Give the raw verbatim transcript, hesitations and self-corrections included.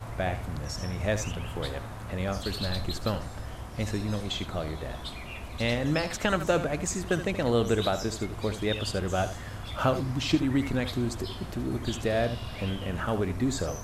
back from this, and he has something for you. And he offers Mac his phone. And he says, you know, you should call your dad. And Mac's kind of, I guess he's been thinking a little bit about this through the course of the episode, about how should he reconnect to his, to, with his dad, and, and how would he do so?